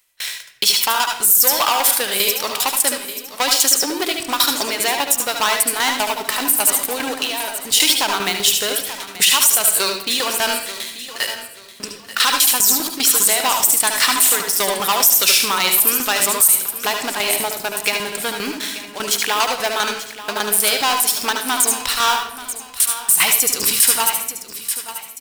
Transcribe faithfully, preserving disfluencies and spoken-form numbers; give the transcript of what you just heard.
Ich war so aufgeregt und trotzdem wollte ich das unbedingt machen, um mir selber zu beweisen, nein, Laura, du kannst das, obwohl du eher ein schüchterner Mensch bist, du schaffst das irgendwie. Und dann äh, habe ich versucht, mich so selber aus dieser Comfort Zone rauszuschmeißen, weil sonst bleibt man da ja immer so ganz gerne drin. Und ich glaube, wenn man, wenn man selber sich manchmal so ein paar, sei es jetzt irgendwie für was